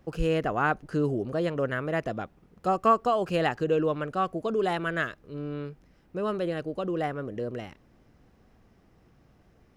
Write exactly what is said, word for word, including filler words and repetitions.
โอเคแต่ว่าคือหูมันก็ยังโดนน้ำไม่ได้แต่แบบก็ก็ก็โอเคแหละคือโดยรวมมันก็กูก็ดูแลมันอ่ะอืมไม่ว่าเป็นยังไงกูก็ดูแลมันเหมือนเดิมแหละ